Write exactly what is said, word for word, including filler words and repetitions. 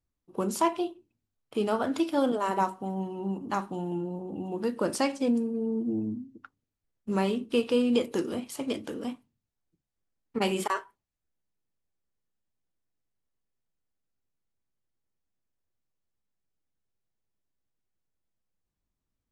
cuốn sách ấy thì nó vẫn thích hơn là đọc đọc một cái cuốn sách trên mấy cái cái điện tử ấy, sách điện tử ấy. Mày thì sao?